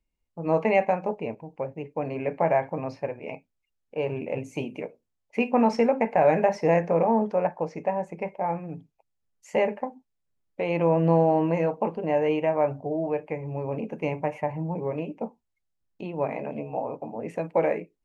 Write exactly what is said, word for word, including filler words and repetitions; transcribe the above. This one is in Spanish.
No tenía tanto tiempo pues disponible para conocer bien el, el sitio. Sí, conocí lo que estaba en la ciudad de Toronto, las cositas así que estaban cerca, pero no me dio oportunidad de ir a Vancouver, que es muy bonito, tiene paisajes muy bonitos. Y bueno, ni modo, como dicen por ahí.